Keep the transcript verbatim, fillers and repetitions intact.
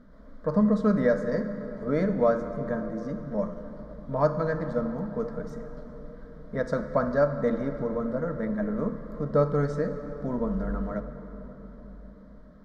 प्रथम प्रश्न दिया আছে where was Gandhiji born महात्मा गांधीर जन्म कत হয়েছে ইয়াত চাওক पंजाब दिल्ली पोरबंदर और बेंगालुरु শুদ্ধ উত্তৰ হৈছে পোৰবন্দৰ নামৰ